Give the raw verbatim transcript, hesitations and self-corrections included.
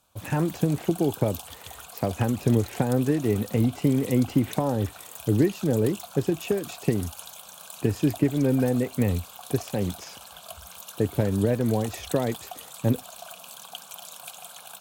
Southampton Football Club. Southampton was founded in eighteen eighty-five, originally as a church team. This has given them their nickname, the Saints. They play in red and white stripes and